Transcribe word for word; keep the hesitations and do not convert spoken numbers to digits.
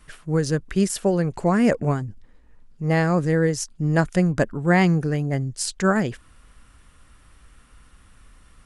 was a peaceful and quiet one. Now there is nothing but wrangling and strife.